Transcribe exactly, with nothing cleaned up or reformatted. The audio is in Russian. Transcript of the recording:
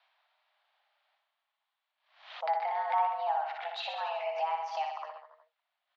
Да ты надоела, включи мою видеотеку.